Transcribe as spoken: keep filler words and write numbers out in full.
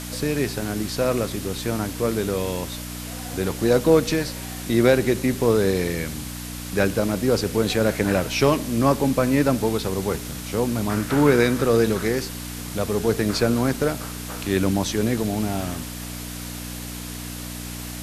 hacer es analizar la situación actual de los, de los cuidacoches y ver qué tipo de, de alternativas se pueden llegar a generar. Yo no acompañé tampoco esa propuesta, yo me mantuve dentro de lo que es la propuesta inicial nuestra, que lo mocioné como una...